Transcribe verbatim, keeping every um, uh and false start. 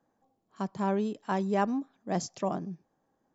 Ayam Restaurant